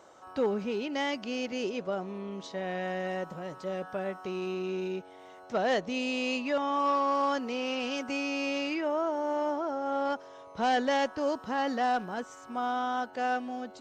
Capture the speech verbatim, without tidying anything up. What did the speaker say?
तुहिनगिरिवंशध्वजपटी त्वदीयो नेदीयो फलतु फलमस्माकमुच